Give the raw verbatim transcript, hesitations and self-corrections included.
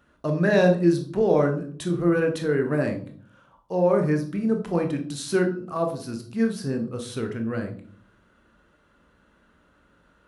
A man is born to hereditary rank, or his being appointed to certain offices gives him a certain rank.